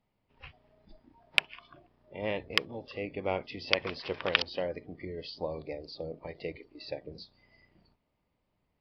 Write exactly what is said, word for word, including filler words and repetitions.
And it will take about two seconds to print. Sorry, the computer's slow again, so it might take a few seconds.